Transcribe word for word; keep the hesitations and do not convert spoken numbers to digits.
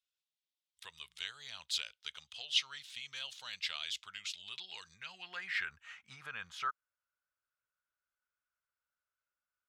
From the very outset, the compulsory female franchise produced little or no elation, even in certain